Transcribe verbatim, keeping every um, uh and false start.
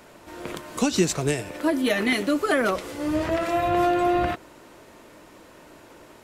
火事ですかね。火事やね。どこやろ。